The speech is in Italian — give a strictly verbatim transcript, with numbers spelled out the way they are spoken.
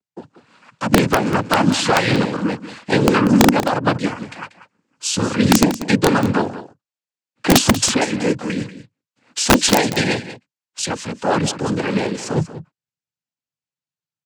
avevano pancia enorme e una lunga barba bianca, sorrise e domandò: «Che succede qui?» «Succede?» si affrettò a rispondere l'elfo.